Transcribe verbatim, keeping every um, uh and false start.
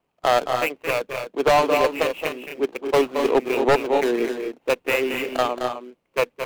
Uh, I think that with all the attention with the closing of the open enrollment period, that they um, that